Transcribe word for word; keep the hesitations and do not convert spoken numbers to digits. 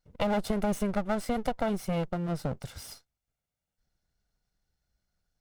El ochenta y cinco por ciento coincide con nosotros.